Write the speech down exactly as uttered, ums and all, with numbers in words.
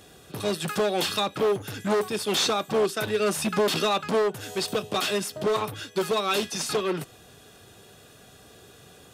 Prince du port en crapaud, lui ôter son chapeau, salir un si beau drapeau. Mais je perds pas espoir de voir Haïti se relever.